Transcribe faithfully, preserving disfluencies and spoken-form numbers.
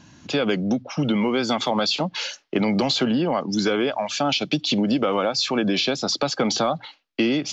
avec beaucoup de mauvaises informations. Et donc, dans ce livre, vous avez enfin un chapitre qui vous dit, bah voilà, sur les déchets, ça se passe comme ça. Et